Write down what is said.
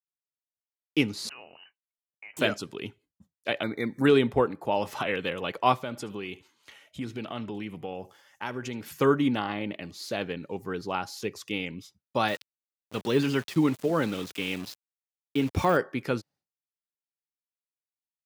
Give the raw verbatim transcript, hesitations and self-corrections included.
in offensively. Yeah. I, I mean, really important qualifier there. Like offensively, he's been unbelievable, averaging thirty-nine and seven over his last six games. But the Blazers are two and four in those games, in part because